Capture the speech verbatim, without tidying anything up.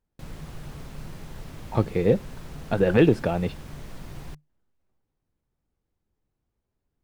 Okay. Also er will das gar nicht.